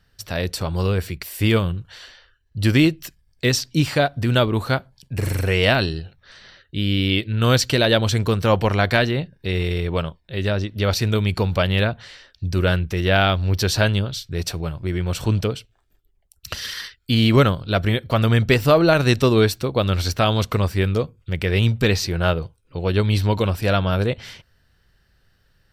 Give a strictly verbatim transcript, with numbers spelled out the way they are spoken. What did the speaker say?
está hecho a modo de ficción. Judith es hija de una bruja real. Y no es que la hayamos encontrado por la calle, eh, bueno, ella lleva siendo mi compañera durante ya muchos años, de hecho, bueno, vivimos juntos. Y bueno, la prim- cuando me empezó a hablar de todo esto, cuando nos estábamos conociendo, me quedé impresionado. Luego yo mismo conocí a la madre